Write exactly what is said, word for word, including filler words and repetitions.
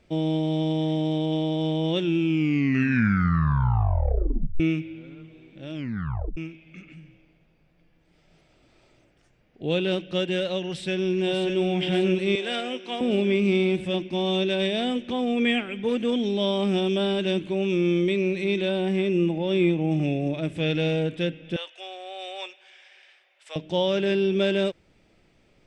ولقد أرسلنا نوحا إلى قومه فقال يا قوم اعبدوا الله ما لكم من إله غيره أفلا تتقون فقال الملأ